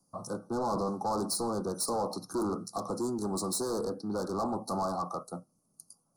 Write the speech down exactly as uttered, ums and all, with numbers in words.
et nemad on koalitsioonideks avatud küll, aga tingimus on see, et midagi lammutama ei hakata.